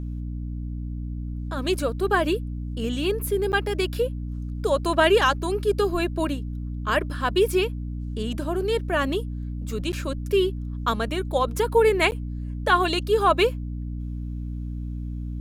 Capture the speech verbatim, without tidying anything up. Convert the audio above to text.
আমি যতবারই "এলিয়েন" সিনেমাটা দেখি ততবারই আতঙ্কিত হয়ে পড়ি আর ভাবি যে এই ধরনের প্রাণী যদি সত্যিই আমাদের কব্জা করে নেয় তাহলে কী হবে।